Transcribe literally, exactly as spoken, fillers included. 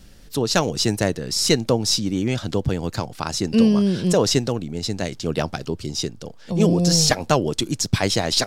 做像我现在的限动系列，因为很多朋友会看我发限动嘛、嗯嗯、在我限动里面现在已经有两百多篇限动、哦、因为我只想到我就一直拍下来，想